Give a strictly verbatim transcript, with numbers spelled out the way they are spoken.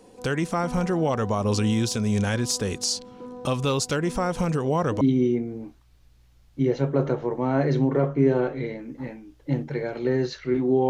thirty-five hundred water bottles are used in the United States. Of those thirty-five hundred water bottles... Y, y esa plataforma es muy rápida en, en entregarles reward.